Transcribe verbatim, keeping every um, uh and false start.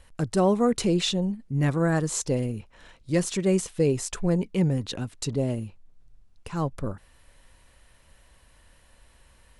A dull rotation, never at a stay. Yesterday's face, twin image of today. Cowper.